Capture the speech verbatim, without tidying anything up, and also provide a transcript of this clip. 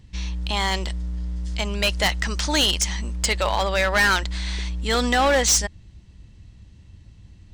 and and make that complete to go all the way around. You'll notice